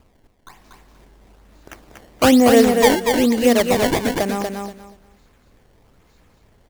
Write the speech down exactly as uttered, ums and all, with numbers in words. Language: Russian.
эн эр эс дэ премьера на канал.